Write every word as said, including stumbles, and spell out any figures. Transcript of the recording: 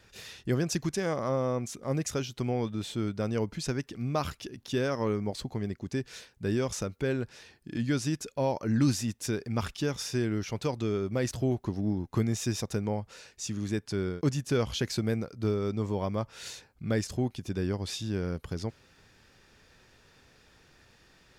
Et on vient de s'écouter un, un, un extrait justement de ce dernier opus avec Mark Kerr. Le morceau qu'on vient d'écouter d'ailleurs s'appelle Use It or Lose It. Mark Kerr, c'est le chanteur de Maestro que vous connaissez certainement si vous êtes euh, auditeur chaque semaine de Novorama. Maestro qui était d'ailleurs aussi euh, présent